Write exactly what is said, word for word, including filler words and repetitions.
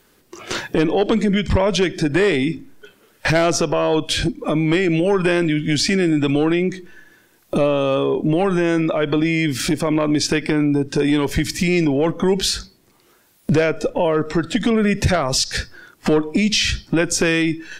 An Open Compute project today has about uh, may, more than, you, you've seen it in the morning, uh, more than, I believe, if I'm not mistaken, that uh, you know, fifteen work groups that are particularly tasked for each, let's say,